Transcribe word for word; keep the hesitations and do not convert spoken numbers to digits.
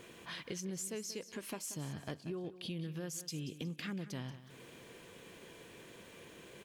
is an associate professor at York University in Canada.